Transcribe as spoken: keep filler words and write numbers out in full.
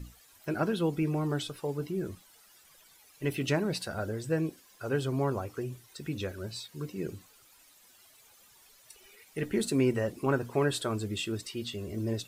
then others will be more merciful with you. And if you're generous to others, then others are more likely to be generous with you. It appears to me that one of the cornerstones of Yeshua's teaching and ministry